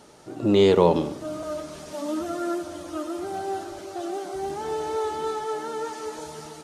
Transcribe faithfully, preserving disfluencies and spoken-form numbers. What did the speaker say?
நேரம்